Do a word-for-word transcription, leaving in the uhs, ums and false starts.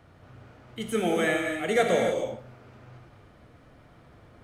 いつも応援ありがとう。